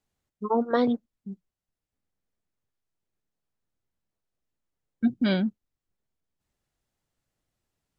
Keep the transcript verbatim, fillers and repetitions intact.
No man. Ujú.